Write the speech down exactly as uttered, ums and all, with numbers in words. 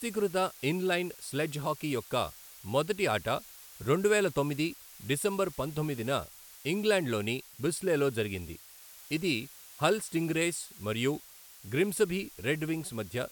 వ్యక్తీకృత in line sledge hockey యొక్క మొదటి ఆట రెండువేల తొమ్మిది డిసెంబర్ పంతొమ్మిదిన ఇంగ్లాండ్లోని బిస్లేలో జరిగింది, ఇది హల్ స్టింగ్రేస్ మరియు గ్రిమ్సబీ రెడ్ వింగ్స్ మధ్య